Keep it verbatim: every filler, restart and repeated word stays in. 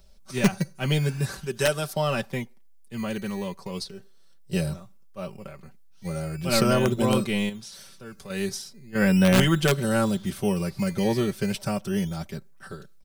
Yeah. I mean, the the deadlift one, I think it might have been a little closer. Yeah. You know, but whatever. Whatever. Whatever so that would have been World a, Games, third place. You're in there. We were joking around like before. Like, my goals are to finish top three and not get hurt.